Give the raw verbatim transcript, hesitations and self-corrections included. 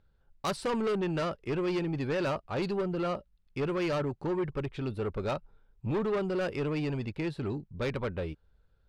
అస్సాంలో నిన్న ఇరవై ఎనిమిది వేల ఐదు వందల ఇరవై ఆరు కోవిడ్ పరీక్షలు జరపగా మూడు వందల ఇరవై ఎనిమిది కేసులు బయటపడ్డాయి.